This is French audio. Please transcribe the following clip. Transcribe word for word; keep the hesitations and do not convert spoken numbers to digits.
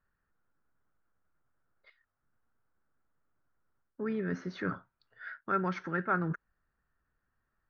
Oui, bah, c'est sûr. Ouais, moi, je pourrais pas non plus.